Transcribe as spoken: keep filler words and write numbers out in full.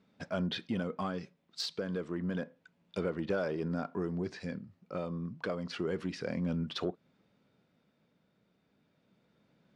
And, you know, I spend every minute of every day in that room with him, um, going through everything and talking.